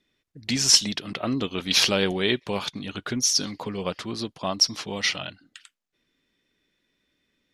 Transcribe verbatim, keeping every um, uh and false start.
Dieses Lied und andere wie "Fly Away" brachten ihre Künste im Koloratursopran zum Vorschein.